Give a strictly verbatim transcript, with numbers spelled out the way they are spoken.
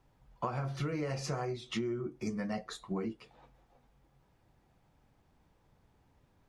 I have three essays due in the next week.